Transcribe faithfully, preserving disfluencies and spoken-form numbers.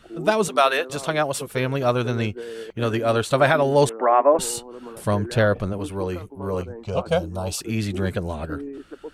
that was about it. Just hung out with some family other than the, you know, the other stuff. I had a Los Bravos from Terrapin that was really, really good. Okay. A nice, easy drinking lager.